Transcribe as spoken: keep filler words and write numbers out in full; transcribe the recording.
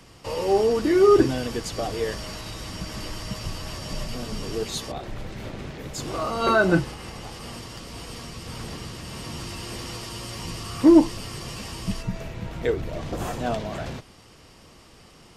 Oh, dude! I'm not in a good spot here. I'm in the worst spot. Good spot. Run! Whew! Here we go. Now I'm alright.